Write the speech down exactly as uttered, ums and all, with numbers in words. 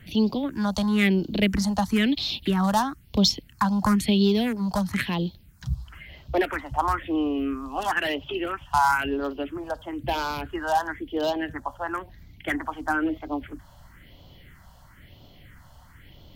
cinco no tenían representación y ahora pues han conseguido un concejal. Bueno, pues estamos muy agradecidos a los dos mil ochenta ciudadanos y ciudadanas de Pozuelo que han depositado en nuestra consulta